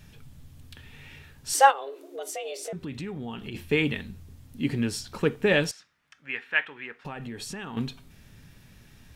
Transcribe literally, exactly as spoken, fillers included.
So, let's say you simply do want a fade-in. You can just click this, the effect will be applied to your sound,